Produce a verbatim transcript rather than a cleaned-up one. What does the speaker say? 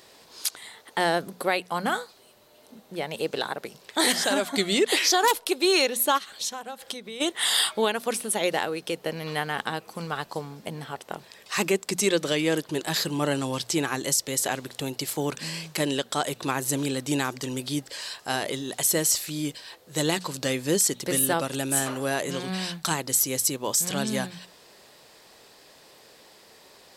uh, great honor يعني ايه بالعربي شرف كبير شرف كبير صح شرف كبير وانا فرصه سعيده قوي جدا ان انا اكون معكم النهارده. حاجات كتير اتغيرت من اخر مره نورتين على الاس بي اس عربيك أربعة وعشرين. كان لقائك مع الزميله دينا عبد المجيد آه الاساس في the lack of diversity بالبرلمان والقاعده السياسيه باستراليا. مم.